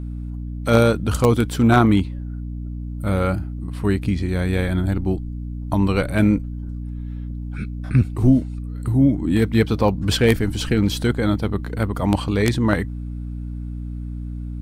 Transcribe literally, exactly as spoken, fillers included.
Uh, de grote tsunami uh, voor je kiezen. Ja, jij en een heleboel anderen. En hoe, hoe je, hebt, je hebt het al beschreven in verschillende stukken en dat heb ik, heb ik allemaal gelezen, maar ik